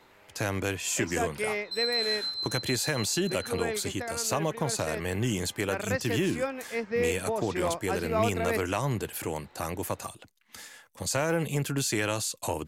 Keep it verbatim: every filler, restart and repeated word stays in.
september tjugohundra. På Capris hemsida kan du också hitta samma konsert med en nyinspelad intervju med ackordeonspelaren Minna Wörlander från Tango Fatal. Konserten introduceras av